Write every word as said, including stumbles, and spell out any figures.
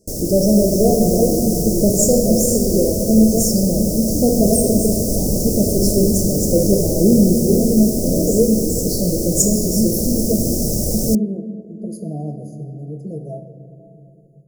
Dans un album, une personne aussi de la connexion très personnelle, très perfectionniste, c'est-à-dire à un haut niveau. Ce sont des personnes qui se font